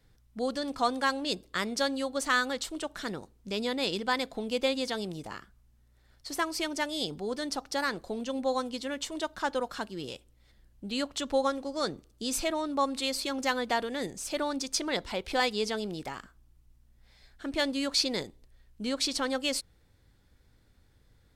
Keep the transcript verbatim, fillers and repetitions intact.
모든 건강 및 안전 요구 사항을 충족한 후 내년에 일반에 공개될 예정입니다. 수상수영장이 모든 적절한 공중보건 기준을 충족하도록 하기 위해 뉴욕주 보건국은 이 새로운 범주의 수영장을 다루는 새로운 지침을 발표할 예정입니다. 한편 뉴욕시는 뉴욕시 전역의